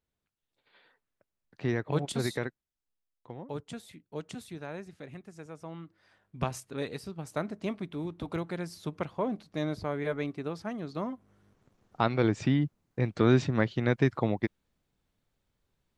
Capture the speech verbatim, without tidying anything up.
Quería como Ocho, ci- platicar, ¿cómo? ocho, ci- ocho ciudades diferentes, esas son bast- eh, eso es bastante tiempo y tú, tú creo que eres súper joven, tú tienes todavía veintidós años, ¿no? Ándale, sí. Entonces imagínate como que